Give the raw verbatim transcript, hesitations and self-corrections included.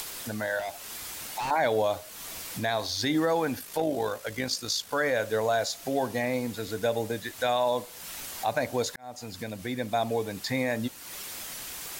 McNamara. Iowa now zero and four against the spread their last four games as a double-digit dog. I think Wisconsin's going to beat them by more than ten.